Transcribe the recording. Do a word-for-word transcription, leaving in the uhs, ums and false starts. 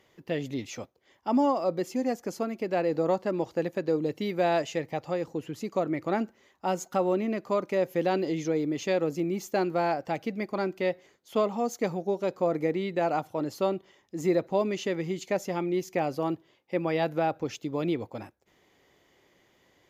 تجلیل شد. اما بسیاری از کسانی که در ادارات مختلف دولتی و شرکت‌های خصوصی کار می‌کنند از قوانین کار که فعلا اجرایی میشه راضی نیستند و تاکید می‌کنند که سال‌هاست که حقوق کارگری در افغانستان زیر پا میشه و هیچ کسی هم نیست که از آن حمایت و پشتیبانی بکند.